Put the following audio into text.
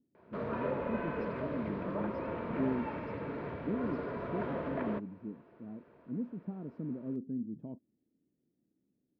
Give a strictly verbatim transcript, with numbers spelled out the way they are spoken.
And this is tied to some of the other things we talked about.